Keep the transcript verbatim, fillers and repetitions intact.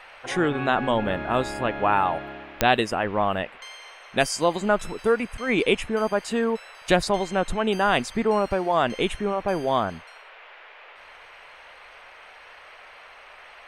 true in that moment. I was just like, wow, that is ironic. Ness's level's now thirty-three, H P went up by two, Jeff's level's now twenty-nine, speed went up by one, H P went up by one.